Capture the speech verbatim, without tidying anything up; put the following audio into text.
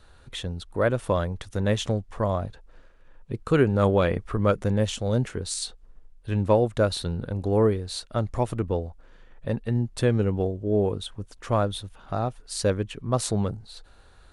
elections gratifying to the national pride, it could in no way promote the national interests. It involved us in inglorious, unprofitable, and interminable wars with tribes of half-savage Mussulmans.